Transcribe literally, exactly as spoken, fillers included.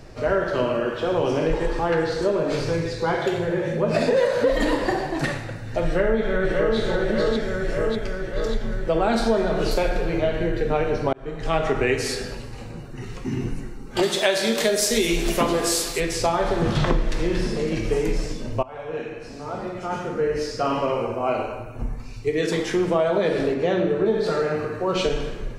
Baritone or cello, and then they get higher still, and you say, scratching your head. What? A very, very, very, very, very, very, very, very, very. The last one of the set that we have here tonight is my big contrabass, which, as you can see from its its size and its shape, is a bass violin. It's not a contrabass, gamba, or violin. It is a true violin, and again, the ribs are in proportion